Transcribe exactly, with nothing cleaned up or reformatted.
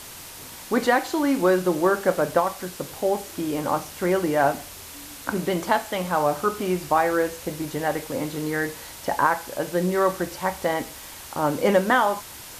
which actually was the work of a Doctor Sapolsky in Australia, who'd been testing how a herpes virus could be genetically engineered to act as a neuroprotectant um, in a mouse.